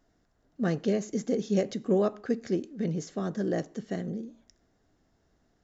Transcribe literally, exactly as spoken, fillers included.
My guess is that he had to grow up quickly when his father left the family.